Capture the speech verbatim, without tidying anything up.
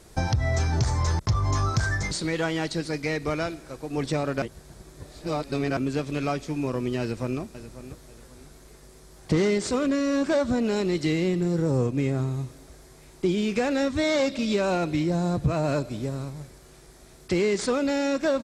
ስሜ ዳኛቸው ጸጋ ይባላል ከኮምቦልቻ ወረዳ አጥሜና ምዘፍንላችሁ ኦሮምኛ ዘፈን ነው ተሶነ ከፈናን ጄን ኦሮሚያ ዲጋለፌ ኪያ ቢያ ባግያ ተሶነ